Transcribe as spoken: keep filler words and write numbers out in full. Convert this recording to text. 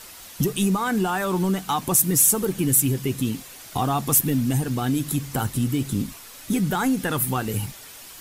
जो ईमान लाए और उन्होंने आपस में सब्र की नसीहतें की और आपस में मेहरबानी की ताकीदें की, ये दाईं तरफ वाले हैं।